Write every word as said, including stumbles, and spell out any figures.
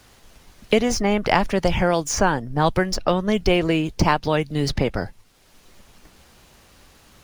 It is named after the Herald Sun, Melbourne's only daily tabloid newspaper.